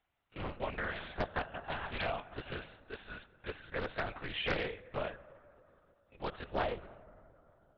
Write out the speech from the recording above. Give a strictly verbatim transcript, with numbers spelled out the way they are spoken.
wonders. No, this is this is this is going to sound cliche, but what's it like